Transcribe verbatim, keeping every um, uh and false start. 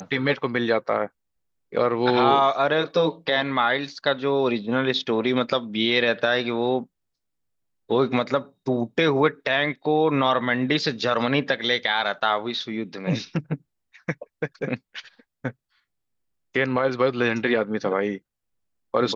Teammate को मिल जाता है और वो। हाँ, अरे तो कैन माइल्स का जो ओरिजिनल स्टोरी मतलब ये रहता है कि वो वो एक मतलब टूटे हुए टैंक को नॉर्मंडी से जर्मनी तक लेके आ रहा था विश्व युद्ध में। केन माइल्स बहुत लेजेंडरी आदमी था भाई। और